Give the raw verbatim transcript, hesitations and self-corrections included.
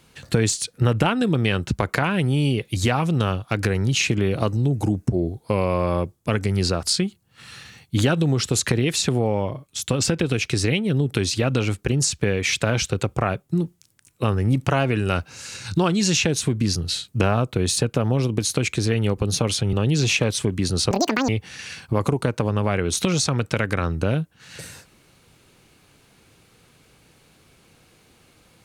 То есть на данный момент пока они явно ограничили одну группу э, организаций. Я думаю, что, скорее всего, с, с этой точки зрения, ну, то есть я даже, в принципе, считаю, что это правильно. Ну, ладно, неправильно. Но они защищают свой бизнес, да, то есть это может быть с точки зрения open source, но они защищают свой бизнес. Они вокруг этого навариваются. То же самое Terragrant, да.